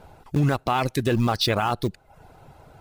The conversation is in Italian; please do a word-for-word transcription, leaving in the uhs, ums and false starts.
una parte del macerato